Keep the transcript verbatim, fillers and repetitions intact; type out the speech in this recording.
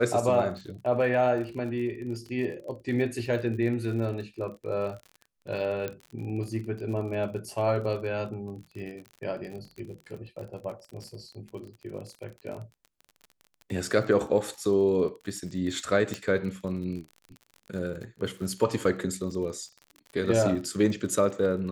Weißt du, was du Aber, meinst, ja. aber ja, ich meine, die Industrie optimiert sich halt in dem Sinne und ich glaube, äh, äh, Musik wird immer mehr bezahlbar werden und die, ja, die Industrie wird, glaube ich, weiter wachsen. Das ist ein positiver Aspekt, ja. Ja, es gab ja auch oft so ein bisschen die Streitigkeiten von, äh, zum Beispiel von Spotify-Künstlern und sowas, gell, dass Ja, sie zu wenig bezahlt werden